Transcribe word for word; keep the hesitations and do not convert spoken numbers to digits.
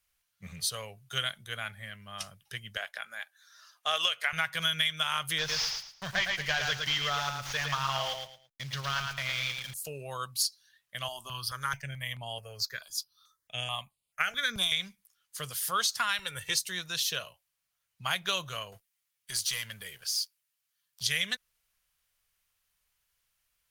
Mm-hmm. So good, good on him. Uh, piggyback on that. Uh, look, I'm not going to name the obvious, right? The guys like B-Rob, Sam Howell, and Deron Payne, and Forbes, and all those. I'm not going to name all those guys. Um, I'm going to name, for the first time in the history of this show, my go-go is Jamin Davis. Jamin